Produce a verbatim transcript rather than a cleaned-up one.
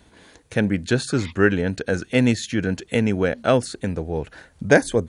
can be just as brilliant as any student anywhere else in the world. That's what